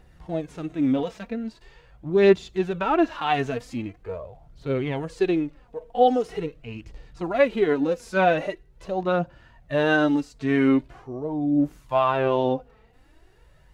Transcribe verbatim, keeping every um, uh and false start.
point something milliseconds, which is about as high as I've seen it go. So yeah, we're sitting, we're almost hitting eight. So right here, let's uh, hit tilde and let's do profile